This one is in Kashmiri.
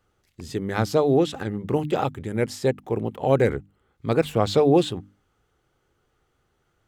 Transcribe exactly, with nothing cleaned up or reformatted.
زِ مےٚ ہسا اوس امہِ برونٛہہ تہِ اکھ ڈِنر سیٚٹ کوٚرمُت آرڈر مگر سُہ ہسا اوس